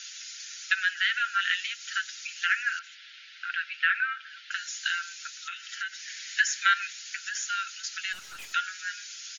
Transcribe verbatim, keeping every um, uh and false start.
Wenn man selber mal erlebt hat, wie lange oder wie lange es ähm, gebraucht hat, bis man gewisse muskuläre Verspannungen